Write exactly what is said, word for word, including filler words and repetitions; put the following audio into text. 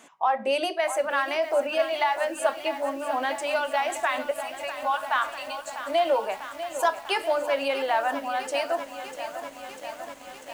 और डेली पैसे बनाने हैं तो रियल इलेवन सबके फोन में होना चाहिए। और गाइस फैंटेसी फुटबॉल फैमिली के जितने लोग हैं सबके फोन में रियल इलेवन होना चाहिए। तो